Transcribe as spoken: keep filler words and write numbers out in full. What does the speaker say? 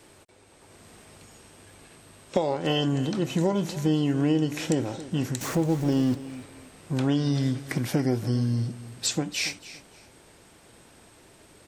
Oh, and if you wanted to be really clever, you could probably reconfigure the switch